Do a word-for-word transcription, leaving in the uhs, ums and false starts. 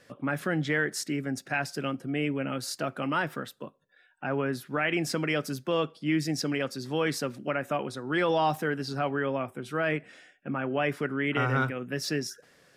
My friend Jarrett Stevens passed it on to me when I was stuck on my first book. I was writing somebody else's book, using somebody else's voice of what I thought was a real author. This is how real authors write. And my wife would read it uh-huh. and go, this is